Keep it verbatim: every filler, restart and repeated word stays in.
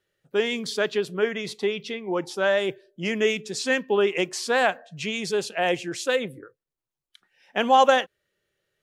Things such as Moody's teaching would say you need to simply accept Jesus as your Savior. And while that